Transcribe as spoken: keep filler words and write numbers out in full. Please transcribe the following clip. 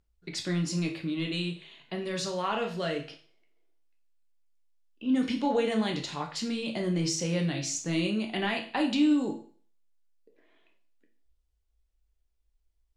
experiencing a community. And there's a lot of like, you know, people wait in line to talk to me and then they say a nice thing. And I, I do,